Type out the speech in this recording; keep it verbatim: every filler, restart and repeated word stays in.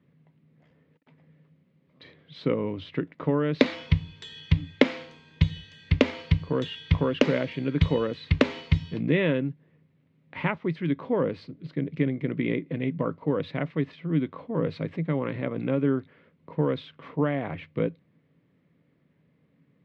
So strict chorus, chorus, chorus crash into the chorus, and then halfway through the chorus, it's going to, going to be eight, an eight-bar chorus. Halfway through the chorus, I think I want to have another chorus crash, but